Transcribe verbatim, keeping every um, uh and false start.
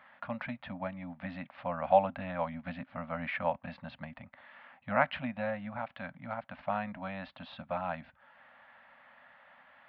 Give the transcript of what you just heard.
country to when you visit for a holiday or you visit for a very short business meeting. You're actually there. You have to you have to find ways to survive.